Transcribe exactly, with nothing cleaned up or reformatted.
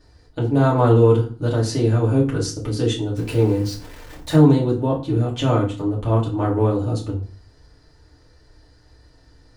And now, my lord, that I see how hopeless the position of the king is, tell me with what you are charged on the part of my royal husband."